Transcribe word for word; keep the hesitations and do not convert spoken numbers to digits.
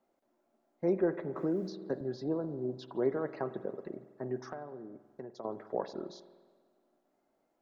Hager concludes that New Zealand needs greater accountability and neutrality in its armed forces.